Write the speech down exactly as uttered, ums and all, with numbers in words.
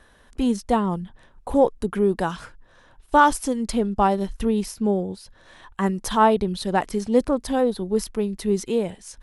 Bees down, caught the Gruagach, fastened him by the three smalls, and tied him so that his little toes were whispering to his ears,